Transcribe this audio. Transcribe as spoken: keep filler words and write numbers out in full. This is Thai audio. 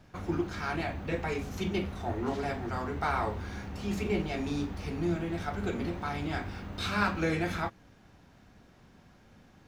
คุณลูกค้าเนี่ยได้ไปฟิตเนสของโรงแรมของเราหรือเปล่าที่ฟิตเนสเนี่ยมีเทรนเนอร์ด้วยนะครับถ้าเกิดไม่ได้ไปเนี่ยพลาดเลยนะครับ